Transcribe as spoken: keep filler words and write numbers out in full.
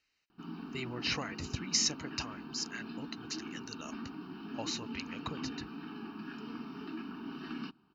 They were tried three separate times and ultimately ended up also being acquitted.